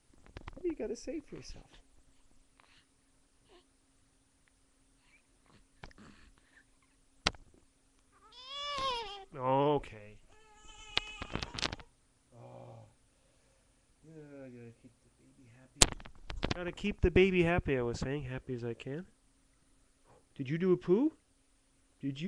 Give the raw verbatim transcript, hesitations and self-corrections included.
What do you got to say for yourself? Okay. Oh. Yeah, I gotta keep the baby happy. Gotta keep the baby happy, I was saying. Happy as I can. Did you do a poo? Did you?